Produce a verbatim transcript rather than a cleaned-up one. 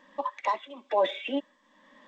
casi imposible